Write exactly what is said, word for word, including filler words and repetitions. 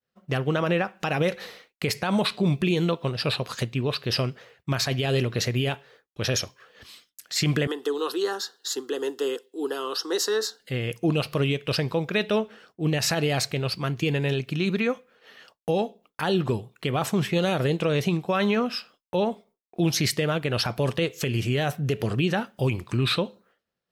de alguna manera para ver que estamos cumpliendo con esos objetivos que son más allá de lo que sería, pues eso, simplemente unos días, simplemente unos meses, eh, unos proyectos en concreto, unas áreas que nos mantienen en el equilibrio, o algo que va a funcionar dentro de cinco años, o un sistema que nos aporte felicidad de por vida, o incluso